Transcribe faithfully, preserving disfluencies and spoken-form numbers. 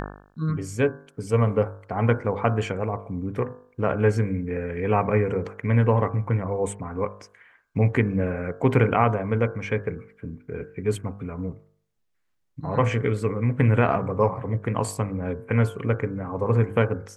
امم. بالذات في الزمن ده انت عندك لو حد شغال على الكمبيوتر، لا لازم يلعب اي رياضه، كمان ظهرك ممكن يقوص مع الوقت. ممكن آه، كتر القعده يعمل لك مشاكل في في جسمك بالعموم. ما اعرفش امم. ايه بالظبط، ممكن رقبه، ظهر، ممكن اصلا في ناس تقول لك ان عضلات الفخذ